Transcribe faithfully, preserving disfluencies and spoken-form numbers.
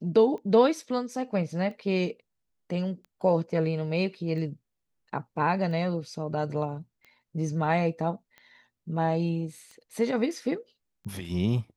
do, dois planos sequência, né? Porque tem um corte ali no meio que ele apaga, né? O soldado lá desmaia e tal. Mas você já viu esse filme? Vi.